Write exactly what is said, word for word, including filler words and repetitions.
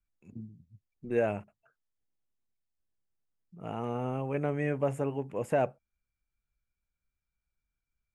Ya. Ah, bueno, a mí me pasa algo, o sea,